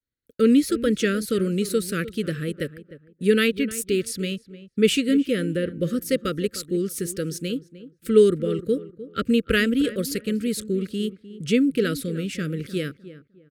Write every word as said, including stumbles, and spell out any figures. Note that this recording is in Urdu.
انیس سو پنچاس اور انیس سو ساٹھ کی دہائی تک یونائیٹڈ اسٹیٹس میں مشیگن کے اندر بہت سے پبلک اسکول سسٹمز نے فلور بال کو اپنی پرائمری اور سیکنڈری اسکول کی جم کلاسوں میں شامل کیا۔